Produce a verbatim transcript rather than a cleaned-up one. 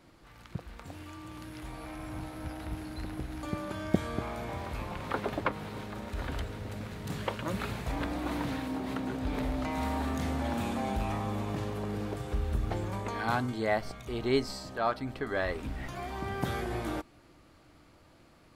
And yes, it is starting to rain.